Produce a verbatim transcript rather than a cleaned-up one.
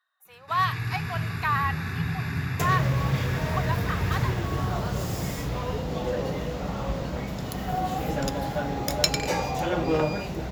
สิว่าไอ้บริการที่คุณคิดว่าคนรักษามาตรฐาน